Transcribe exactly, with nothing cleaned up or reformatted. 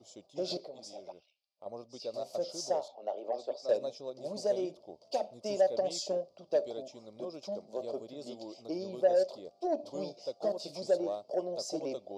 Logique, comment ça va? Si vous faites ça en arrivant sur scène, vous allez capter l'attention tout à coup de tout votre public et il va être tout oui quand vous allez prononcer les